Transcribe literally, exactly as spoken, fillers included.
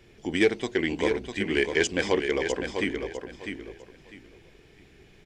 Cubierto que lo incorruptible es mejor que lo corruptible.